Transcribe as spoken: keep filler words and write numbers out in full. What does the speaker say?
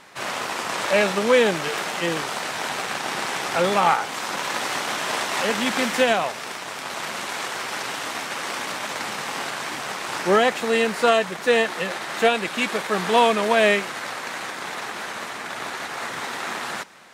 as the wind is a lot, as you can tell. We're actually inside the tent and trying to keep it from blowing away.